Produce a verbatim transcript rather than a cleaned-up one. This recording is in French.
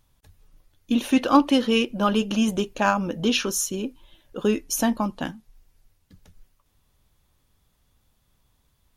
Il fut enterré dans l'église des Carmes Déchaussés, rue Saint-Quentin.